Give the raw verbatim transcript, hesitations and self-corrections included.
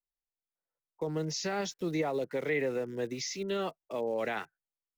Començà a estudiar la carrera de medicina a Orà.